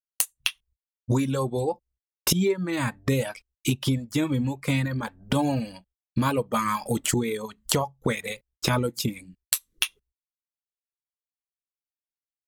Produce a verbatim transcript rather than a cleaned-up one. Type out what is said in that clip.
Wi lobo tye me adek i kin jami mukene madongo ma Lubanga ocweo cok kwede calo ceng.